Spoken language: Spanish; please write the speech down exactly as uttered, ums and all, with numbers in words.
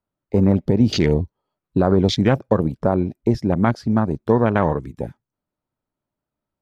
En el perigeo, la velocidad orbital es la máxima de toda la órbita.